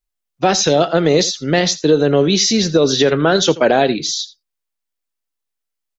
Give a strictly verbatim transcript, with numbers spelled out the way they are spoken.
Va ser, a més, mestre de novicis dels Germans Operaris.